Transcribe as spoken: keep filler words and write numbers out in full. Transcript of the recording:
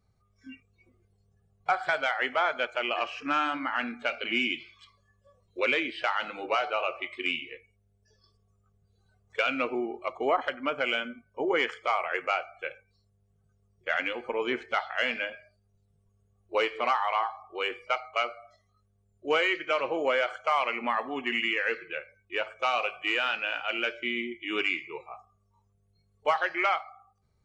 أخذ عبادة الأصنام عن تقليد وليس عن مبادرة فكرية. كأنه أكو واحد مثلا هو يختار عبادته، يعني أفرض يفتح عينه ويترعرع ويتثقف ويقدر هو يختار المعبود اللي يعبده، يختار الديانة التي يريدها. واحد لا،